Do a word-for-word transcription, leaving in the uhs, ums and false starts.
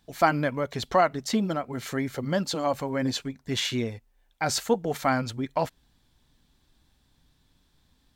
Fan Network is proudly teaming up with Free for Mental Health Awareness Week this year. As football fans, we often